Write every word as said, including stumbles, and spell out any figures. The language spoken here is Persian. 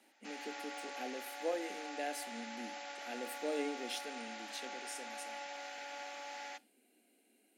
اینه که تو تو الفبای این دست موندی، تو الفبای این رشته موندی، چه برسه مثلا